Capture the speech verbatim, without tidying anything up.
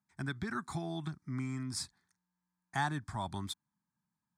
And the bitter cold means added problems.